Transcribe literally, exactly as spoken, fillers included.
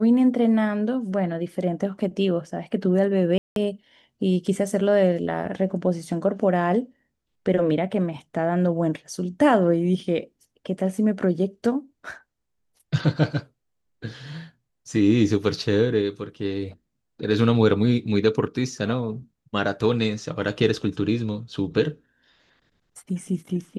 Vine entrenando, bueno, diferentes objetivos. Sabes que tuve al bebé y quise hacerlo de la recomposición corporal, pero mira que me está dando buen resultado. Y dije, ¿qué tal si me proyecto? Sí, súper chévere, porque eres una mujer muy, muy deportista, ¿no? Maratones, ahora quieres culturismo, súper. Sí, sí, sí, sí.